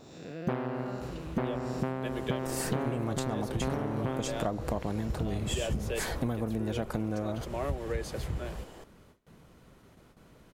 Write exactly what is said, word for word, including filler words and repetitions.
Nimic n-am atunci când am depășit pragul Parlamentului și ne mai vorbim deja când